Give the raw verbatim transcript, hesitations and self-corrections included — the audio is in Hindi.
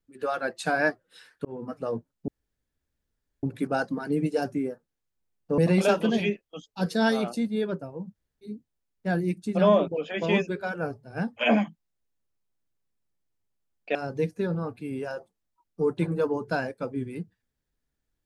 उम्मीदवार अच्छा है तो मतलब उनकी बात मानी भी जाती है। तो मेरे मतलब हिसाब से दूसरी नहीं। दूस, अच्छा एक हाँ चीज ये बताओ कि यार एक चीज सुनो हमको दूसरी बहुत चीज बेकार लगता है। क्या? आ, देखते हो ना कि यार वोटिंग जब होता है कभी भी